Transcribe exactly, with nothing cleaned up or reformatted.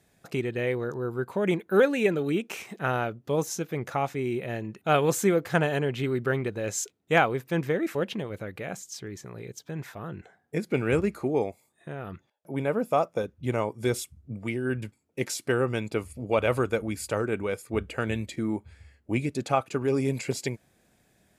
Today we're we're recording early in the week, uh, both sipping coffee, and uh, we'll see what kind of energy we bring to this. Yeah, we've been very fortunate with our guests recently. It's been fun. It's been really cool. Yeah. We never thought that, you know, this weird experiment of whatever that we started with would turn into, we get to talk to really interesting